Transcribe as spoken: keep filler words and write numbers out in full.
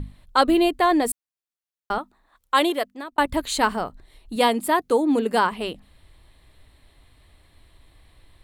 अभिनेता नसीरुद्दीन शाह आणि रत्ना पाठक शाह यांचा तो मुलगा आहे.